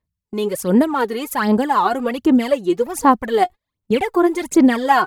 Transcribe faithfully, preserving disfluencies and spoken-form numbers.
நீங்க சொன்ன மாதிரி சாயங்காலம் ஆறு மணிக்கு மேல எதுவும் சாப்பிடல. எடை குறைஞ்சிருச்சு நல்லா.